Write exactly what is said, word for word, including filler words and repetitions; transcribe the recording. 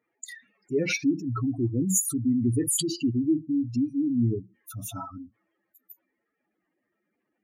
Er steht in Konkurrenz zu den gesetzlich geregelten D E-Mail-Verfahren.